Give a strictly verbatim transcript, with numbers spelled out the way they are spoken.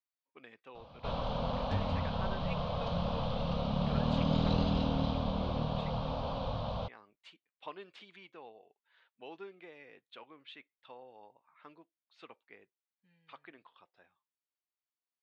덕분에 더 오늘은 제가 하는 행동도 그런 식으로 그냥 티, 보는 티비도 모든 게 조금씩 더 한국스럽게 음. 바뀌는 것 같아요.